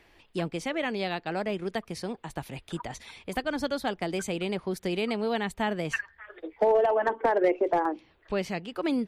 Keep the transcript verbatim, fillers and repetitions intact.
Y aunque sea verano y haga calor, hay rutas que son hasta fresquitas. Está con nosotros su alcaldesa Irene Justo. Irene, muy buenas tardes. Hola, buenas tardes, ¿qué tal? Pues aquí comentamos